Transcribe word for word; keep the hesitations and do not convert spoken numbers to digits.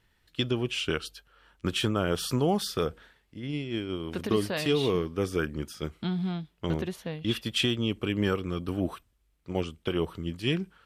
скидывать шерсть, начиная с носа и вдоль тела до задницы. Угу. Вот. И в течение примерно двух, может, трех недель